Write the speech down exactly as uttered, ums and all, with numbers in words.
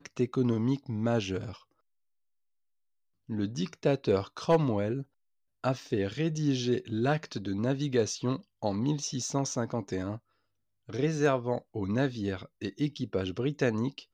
économique majeur. Le dictateur Cromwell a fait rédiger l'acte de navigation en mille six cent cinquante et un, réservant aux navires et équipages britanniques